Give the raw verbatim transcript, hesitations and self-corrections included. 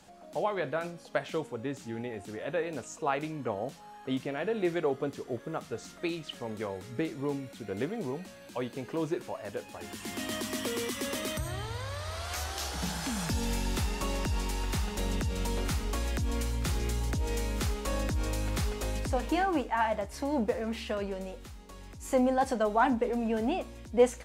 But what we have done special for this unit is we added in a sliding door that you can either leave it open to open up the space from your bedroom to the living room, or you can close it for added privacy. So here we are at a two bedroom show unit. Similar to the one bedroom unit, this